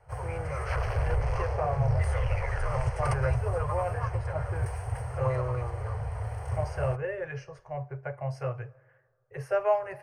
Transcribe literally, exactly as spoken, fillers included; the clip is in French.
quindi si apparemment de la vie, on va voir les choses qu'on peut euh, conserver et les choses qu'on ne peut pas conserver. Et ça va en effet